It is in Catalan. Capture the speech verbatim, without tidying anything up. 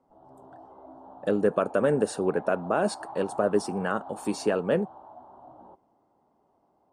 El Departament de Seguretat basc els va designar oficialment